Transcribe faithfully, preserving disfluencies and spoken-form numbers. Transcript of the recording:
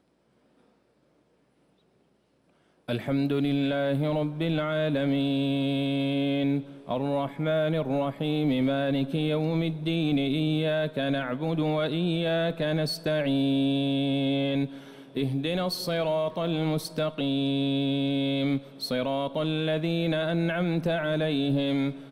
الحمد لله رب العالمين الرحمن الرحيم مالك يوم الدين إياك نعبد وإياك نستعين اهدنا الصراط المستقيم صراط الذين أنعمت عليهم